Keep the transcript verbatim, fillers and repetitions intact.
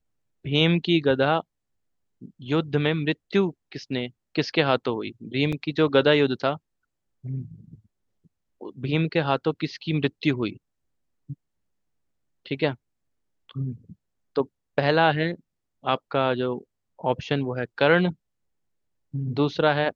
भीम की गदा युद्ध में मृत्यु किसने किसके हाथों हुई? भीम की जो गदा युद्ध था, भीम के हाथों किसकी मृत्यु हुई? ठीक है। तो पहला है आपका जो ऑप्शन वो है कर्ण, दूसरा है